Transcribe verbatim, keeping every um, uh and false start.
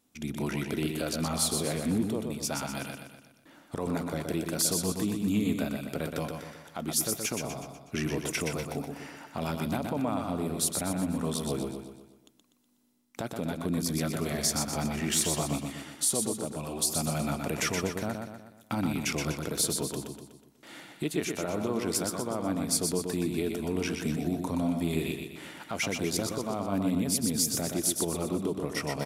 Vždy Boží príkaz má svoj aj vnútorný zámer. Rovnako aj príkaz soboty nie je daný preto, aby strpčoval život človeku, ale aby napomáhal jeho správnemu rozvoju. Takto nakoniec vyjadruje aj sám Pán Ježiš slovami: sobota bola ustanovená pre človeka a nie človek pre sobotu. Je tiež pravdou, že zachovávanie soboty je dôležitým úkonom viery, avšak jej zachovávanie nesmie stratiť z pohľadu dobro človeka.